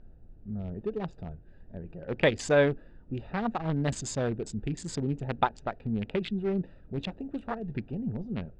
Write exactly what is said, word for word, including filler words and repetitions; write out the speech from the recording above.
No, it did last time. There we go. Okay, so we have our necessary bits and pieces, so we need to head back to that communications room, which I think was right at the beginning, wasn't it?